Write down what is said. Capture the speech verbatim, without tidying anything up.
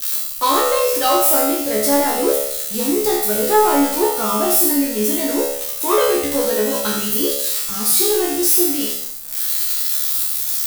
Online crowd funding ప్రచారాలు ఎంత త్వరగా వాళ్లకు కావలసిన నిధులను కూడబెట్టుకోగలవో అనేది ఆశ్చర్యం అనిపిస్తుంది.